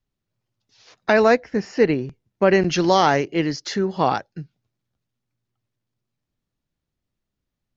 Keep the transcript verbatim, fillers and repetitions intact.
I like the city, but in July it is too hot.